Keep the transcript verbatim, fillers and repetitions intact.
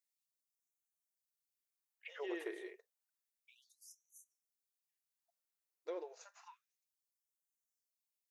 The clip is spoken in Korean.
이게 내가 너무 슬프다.